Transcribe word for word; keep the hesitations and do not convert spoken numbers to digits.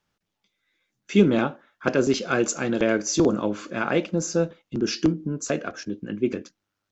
Vielmehr hat er sich als eine Reaktion auf Ereignisse in bestimmten Zeitabschnitten entwickelt.